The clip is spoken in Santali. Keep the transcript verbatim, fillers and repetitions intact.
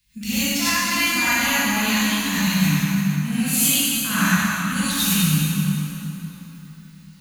ᱰᱷᱮᱨᱪᱟᱸᱫ ᱨᱮᱱ ᱵᱟᱨᱭᱟ ᱵᱚᱭᱦᱟ ᱠᱤᱱ ᱛᱟᱦᱮᱸ ᱠᱟᱱᱟ, ᱢᱩᱱᱥᱤ ᱟᱨ ᱱᱩᱨᱥᱤᱝ।